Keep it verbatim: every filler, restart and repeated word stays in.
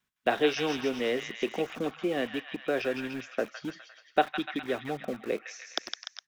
La région lyonnaise est confrontée à un découpage administratif particulièrement complexe.